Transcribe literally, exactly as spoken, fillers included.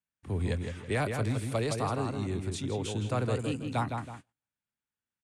på her. Ja, for det, for det jeg startede i, for ti år siden, der har det været en lang